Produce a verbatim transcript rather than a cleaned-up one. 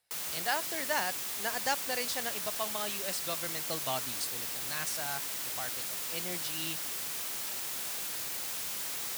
And after that, na-adapt na rin siya ng iba pang mga U S governmental bodies tulad ng NASA, Department of Energy,